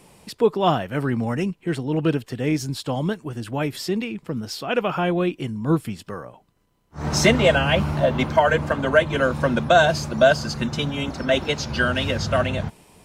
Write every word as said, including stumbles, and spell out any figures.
Facebook Live every morning. Here's a little bit of today's installment with his wife, Cindy, from the side of a highway in Murfreesboro. Cindy and I uh, departed from the regular, from the bus. The bus is continuing to make its journey, uh, starting at